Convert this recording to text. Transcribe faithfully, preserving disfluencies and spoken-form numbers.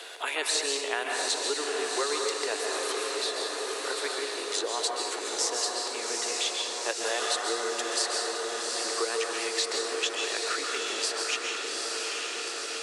I have seen animals literally worried to death by fleas, perfectly exhausted from incessant irritation, that lamps burned to the sky and gradually extinguished by a creeping consumption.